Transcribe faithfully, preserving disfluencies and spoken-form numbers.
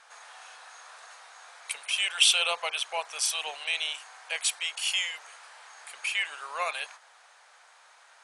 computer setup. I just bought this little mini X B Cube computer to run it.